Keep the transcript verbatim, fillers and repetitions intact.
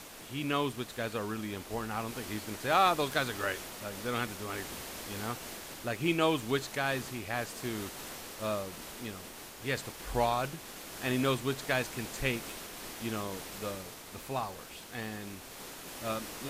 he knows which guys are really important. I don't think he's gonna say, ah, those guys are great. Like they don't have to do anything, you know. Like he knows which guys he has to, uh, you know, he has to prod, and he knows which guys can take, you know, the the flowers. And uh,